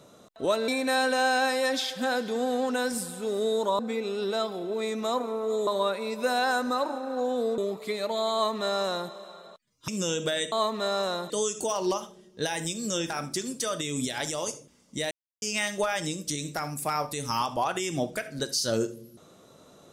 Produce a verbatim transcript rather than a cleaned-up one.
والذين لا يشهدون الزور باللغو مروا وإذا مروا كراما. Người bề tôi của Allah là những người làm chứng cho điều giả dối, và đi ngang qua những chuyện tầm phào thì họ bỏ đi một cách lịch sự.